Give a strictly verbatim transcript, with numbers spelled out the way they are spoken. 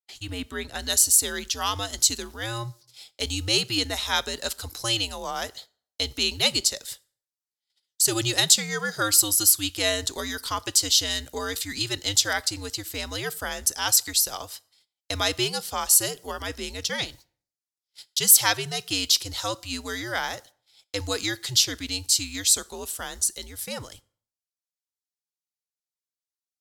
You may bring unnecessary drama into the room, and you may be in the habit of complaining a lot and being negative. So when you enter your rehearsals this weekend or your competition, or if you're even interacting with your family or friends, ask yourself, am I being a faucet or am I being a drain? Just having that gauge can help you where you're at and what you're contributing to your circle of friends and your family.